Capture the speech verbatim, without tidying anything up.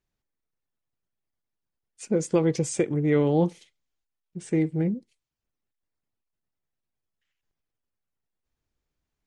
So it's lovely to sit with you all this evening.